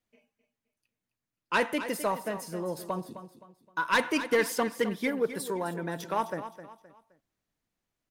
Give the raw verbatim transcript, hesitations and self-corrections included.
I think this offense is a little spunky. I think there's something here with this Orlando Magic offense.